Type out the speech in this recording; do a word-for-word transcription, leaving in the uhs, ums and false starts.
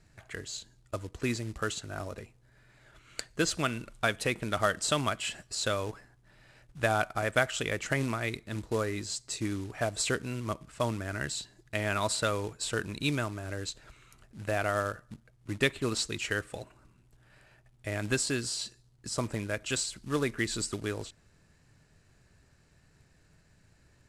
factors of a pleasing personality. This one I've taken to heart so much so that I've actually, I train my employees to have certain phone manners and also certain email manners that are ridiculously cheerful. And this is something that just really greases the wheels.